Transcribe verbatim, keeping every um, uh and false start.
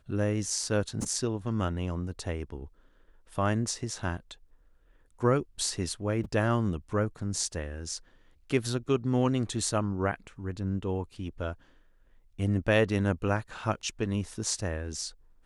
lays certain silver money on the table, finds his hat, gropes his way down the broken stairs, gives a good morning to some rat-ridden doorkeeper, in bed in a black hutch beneath the stairs,